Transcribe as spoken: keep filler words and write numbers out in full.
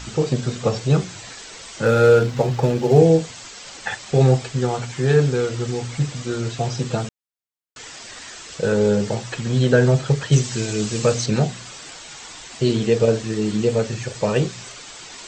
Donc si tout se passe bien. Euh, donc en gros, pour mon client actuel, je m'occupe de son site internet. Euh, donc lui, il a une entreprise de, de bâtiment et il est basé, il est basé sur Paris.